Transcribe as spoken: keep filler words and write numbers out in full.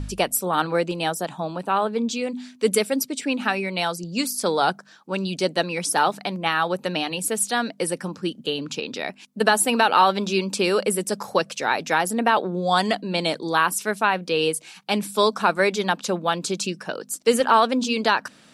to get salon-worthy nails at home with Olive and June, the difference between how your nails used to look when you did them yourself and now with the Mani system is a complete game changer. The best thing about Olive and June too is it's a quick dry. Dries in about one minute, lasts for five days, and full coverage in up to one to two coats. Visit olive and june dot com.